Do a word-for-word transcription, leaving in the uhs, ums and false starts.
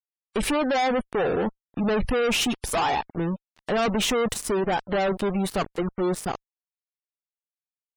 If you're there before, you may throw a sheep's eye at me, and I'll be sure to see that they'll give you something for yourself.